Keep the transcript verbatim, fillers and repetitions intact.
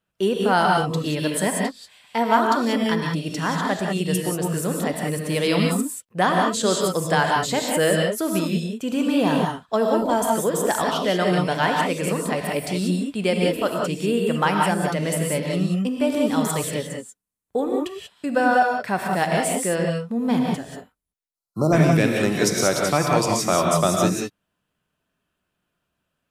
E P A und E-Rezept, Erwartungen an die Digitalstrategie des Bundesgesundheitsministeriums, Datenschutz und Datenschätze sowie die DEMEA, Europas größte Ausstellung im Bereich der Gesundheits-I T, die der B V I T G gemeinsam mit der Messe Berlin in Berlin ausrichtet. Und über kafkaeske Momente. Melanie Wendling ist seit zweitausendzweiundzwanzig